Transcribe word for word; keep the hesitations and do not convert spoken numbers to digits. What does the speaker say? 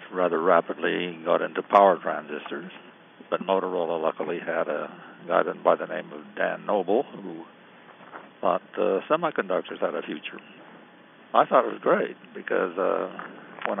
rather rapidly got into power transistors. But Motorola luckily had a guy by the name of Dan Noble who thought uh, semiconductors had a future. I thought it was great because uh,